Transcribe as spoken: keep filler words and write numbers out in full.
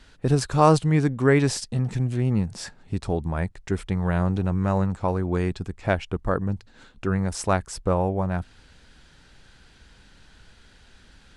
"It has caused me the greatest inconvenience," he told Mike, drifting round in a melancholy way to the cash department during a slack spell one afternoon.